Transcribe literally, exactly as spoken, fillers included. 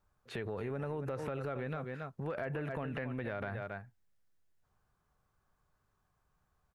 बच्चे को, इवन अगर वो दस साल का भी है ना, वो एडल्ट कंटेंट में जा रहा है।